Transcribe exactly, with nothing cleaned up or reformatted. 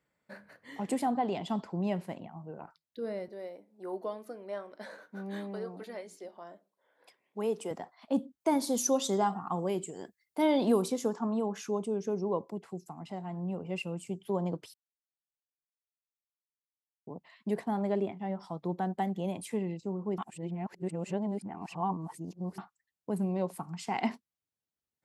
哦，就像在脸上涂面粉一样，对吧？对对，油光锃亮的，嗯、我就不是很喜欢。我也觉得，哎，但是说实在话啊、哦，我也觉得，但是有些时候他们又说，就是说如果不涂防晒的话，你有些时候去做那个皮肤，你就看到那个脸上有好多斑斑点点，确实就会会导致有时候那个两个手啊，我怎么没有防晒？